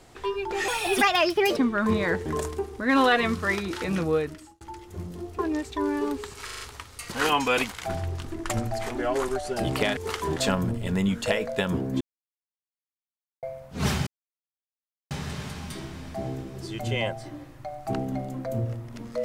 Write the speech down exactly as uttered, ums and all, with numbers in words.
He's right there. You can reach him from here. We're gonna let him free in the woods. Come on, Mister Mouse. Hang on, buddy. It's gonna be all over soon. You catch them, and then you take them. This is your chance.